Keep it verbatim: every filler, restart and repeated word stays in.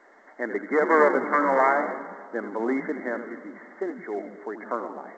and the giver of eternal life, then belief in him is essential for eternal life.